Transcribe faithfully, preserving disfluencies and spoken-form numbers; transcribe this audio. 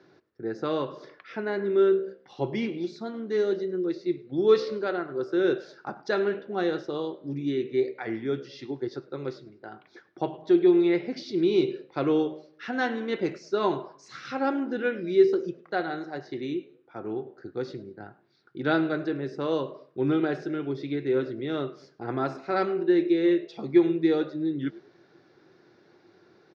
그래서 하나님은 법이 우선되어지는 것이 무엇인가라는 것을 앞장을 통하여서 우리에게 알려주시고 계셨던 것입니다. 법 적용의 핵심이 바로 하나님의 백성, 사람들을 위해서 있다는 사실이 바로 그것입니다. 이러한 관점에서 오늘 말씀을 보시게 되어지면 아마 사람들에게 적용되어지는 율법